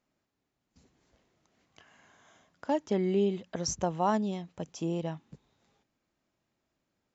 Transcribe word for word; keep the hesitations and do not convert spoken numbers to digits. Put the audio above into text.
катя лель расставание потеря